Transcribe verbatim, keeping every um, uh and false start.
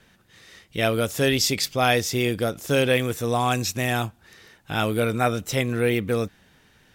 Yeah, we've got thirty-six players here. We've got thirteen with the Lions now. Uh, we've got another ten rehabilitated.